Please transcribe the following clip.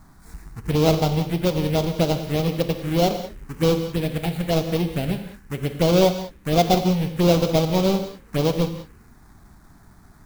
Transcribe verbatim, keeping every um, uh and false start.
Este lugar magnífico, que una ruta gastronómica peculiar, y que de la que más se caracteriza, ¿no? De que todo, toda la parte industrial de Palmones, todo que